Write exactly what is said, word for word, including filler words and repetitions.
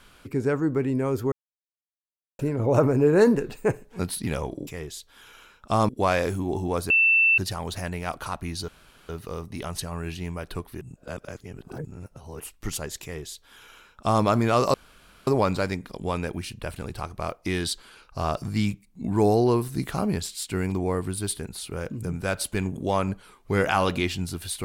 because everybody knows where nineteen eleven it ended. That's, you know, case. Um, why, who, who was it? The town was handing out copies of, of, of the Ancien Regime by Tocqueville. That, that gave it a whole precise case. Um, I mean, other ones, I think one that we should definitely talk about is uh, the role of the communists during the War of Resistance, right? Mm-hmm. And that's been one where allegations of historical